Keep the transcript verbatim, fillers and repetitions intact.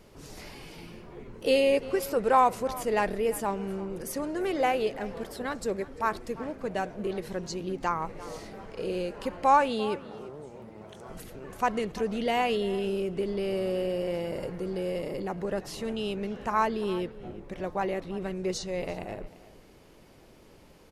E questo però forse l'ha resa, un... secondo me lei è un personaggio che parte comunque da delle fragilità e che poi fa dentro di lei delle, delle elaborazioni mentali per la quale arriva invece